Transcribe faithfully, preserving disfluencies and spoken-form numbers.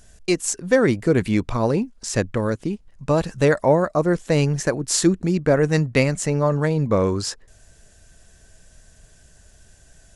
"It's very good of you, Polly," said Dorothy, "but there are other things that would suit me better than dancing on rainbows."